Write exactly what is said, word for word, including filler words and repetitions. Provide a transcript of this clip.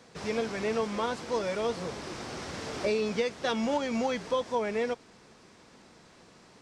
Tiene el veneno más poderoso e inyecta muy muy poco veneno.